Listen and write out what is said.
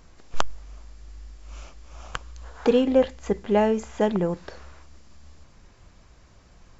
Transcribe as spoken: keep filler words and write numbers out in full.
триллер цепляюсь за лед